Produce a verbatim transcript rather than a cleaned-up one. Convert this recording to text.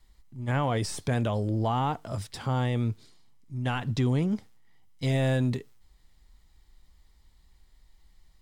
now I spend a lot of time not doing. And